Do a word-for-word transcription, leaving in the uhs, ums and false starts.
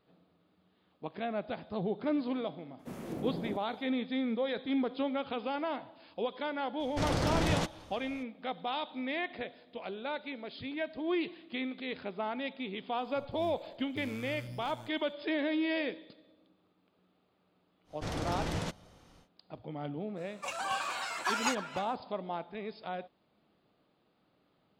वकाना तहतहु कंजुल लहुमा, उस दीवार के नीचे इन दो यतीम बच्चों का खजाना। वकाना अबूहुमा सालिहा, और इनका बाप नेक है। तो अल्लाह की मशीयत हुई कि इनके खजाने की हिफाजत हो, क्योंकि नेक बाप के बच्चे हैं ये। और रात आपको मालूम है, इब्न अब्बास फरमाते हैं इस आयत